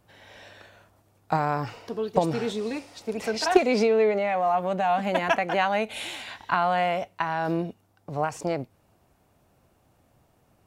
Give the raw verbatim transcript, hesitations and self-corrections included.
A to boli tie pom- štyri živly? štyri centra? štyri živly, nie, bola voda, oheň a tak ďalej. Ale um, vlastne